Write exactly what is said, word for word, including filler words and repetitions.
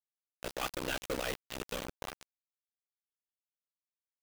has lots of natural light in its own